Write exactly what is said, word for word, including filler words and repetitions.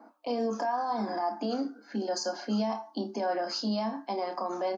Educado en latín, filosofía y teología en el convento